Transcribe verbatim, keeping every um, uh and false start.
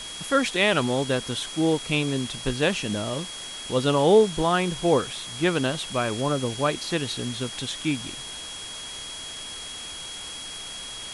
The first animal that the school came into possession of was an old blind horse given us by one of the white citizens of Tuskegee.